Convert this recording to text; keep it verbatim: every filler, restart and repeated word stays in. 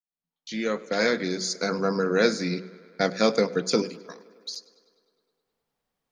Geophagus and Ramirezi have health and fertility problems.